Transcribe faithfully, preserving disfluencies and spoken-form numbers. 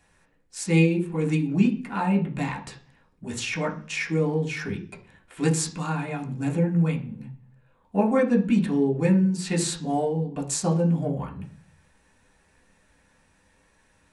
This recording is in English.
Save where the weak-eyed bat, with short shrill shriek, flits by on leathern wing, or where the beetle winds his small but sullen horn,